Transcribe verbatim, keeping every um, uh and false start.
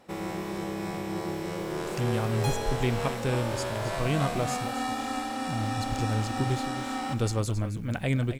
vielen Jahren ein Hüftproblem hatte, das man operieren hat lassen, was mittlerweile so gut ist. Und das war so mein, mein eigener Be-